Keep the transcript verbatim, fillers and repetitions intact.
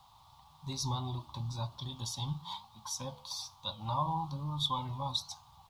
This man looked exactly the same, except that now the roles were reversed.